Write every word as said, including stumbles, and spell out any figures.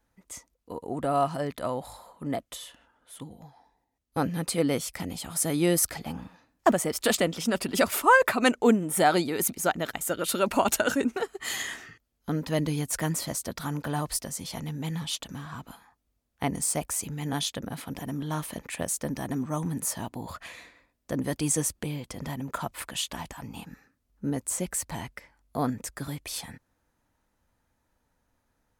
Oder halt auch nett, so. Und natürlich kann ich auch seriös klingen. Aber selbstverständlich natürlich auch vollkommen unseriös, wie so eine reißerische Reporterin. Und wenn du jetzt ganz fest daran glaubst, dass ich eine Männerstimme habe, eine sexy Männerstimme von deinem Love Interest in deinem Romance-Hörbuch, dann wird dieses Bild in deinem Kopf Gestalt annehmen. Mit Sixpack und Grübchen.